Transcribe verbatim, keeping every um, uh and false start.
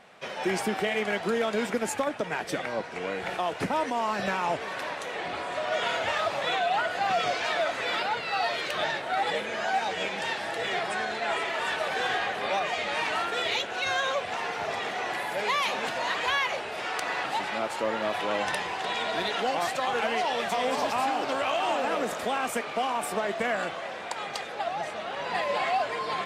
These two can't even agree on who's going to start the matchup. Oh, boy. Oh, come on now. Thank you. Hey, I got it. She's not starting off well. And it won't uh, start at I mean, all until it's just two in the row. Oh, that was classic boss right there.